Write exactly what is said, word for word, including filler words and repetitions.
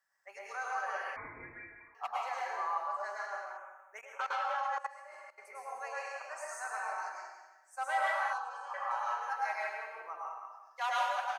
लेकिन पूरा अब चल वापस जाना, लेकिन अब इसमें होगा ये हमें समय बनाना, समय बनाना का एकेडमी होगा क्या होगा